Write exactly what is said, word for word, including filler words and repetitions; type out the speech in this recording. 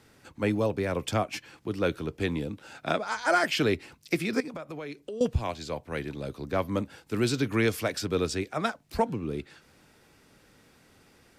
may well be out of touch with local opinion. Um, and actually, if you think about the way all parties operate in local government, there is a degree of flexibility, and that probably